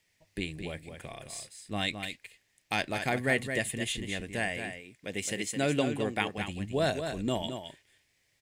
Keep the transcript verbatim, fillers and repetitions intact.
being, being working, working class. class. Like, like, I, like, like I read a definition the other day where they said it's no longer about whether you work or not.